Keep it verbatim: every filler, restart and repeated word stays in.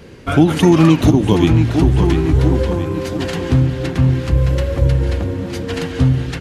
Kultūriniai krūviai.